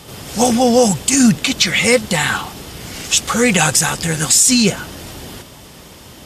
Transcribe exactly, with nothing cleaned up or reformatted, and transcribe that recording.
Whoa, whoa, whoa, dude, get your head down. There's prairie dogs out there, they'll see ya.